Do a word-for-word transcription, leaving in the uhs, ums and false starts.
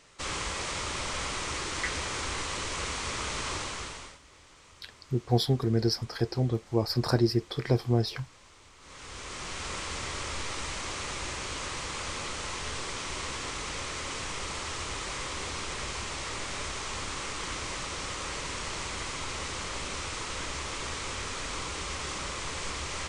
Nous pensons que le médecin traitant doit pouvoir centraliser toute l'information.